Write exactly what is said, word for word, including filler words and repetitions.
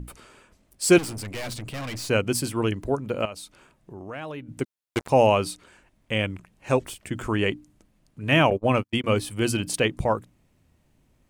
citizens in Gaston County said this is really important to us, rallied the, the cause, and helped to create now one of the most visited state parks